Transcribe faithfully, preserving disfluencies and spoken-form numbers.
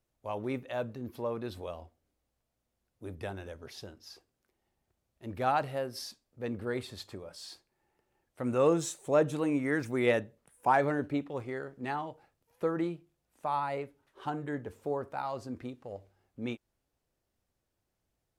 While we've ebbed and flowed as well, we've done it ever since. And God has been gracious to us. From those fledgling years, we had five hundred people here. Now, thirty-five hundred to four thousand people meet.